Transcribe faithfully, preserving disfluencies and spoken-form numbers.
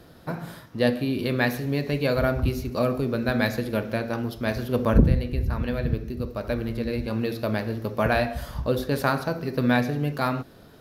जाकि ये मैसेज में था कि अगर हम किसी और कोई बंदा मैसेज करता है तो हम उस मैसेज को पढ़ते हैं, लेकिन सामने वाले व्यक्ति को पता भी नहीं चलेगा कि हमने उसका मैसेज को पढ़ा है। और उसके साथ साथ ये तो मैसेज में काम